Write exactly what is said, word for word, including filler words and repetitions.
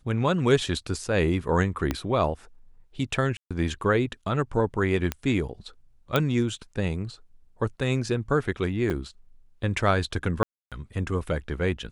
When one wishes to save or increase wealth, he turns to these great unappropriated fields, unused things, or things imperfectly used, and tries to convert them into effective agents.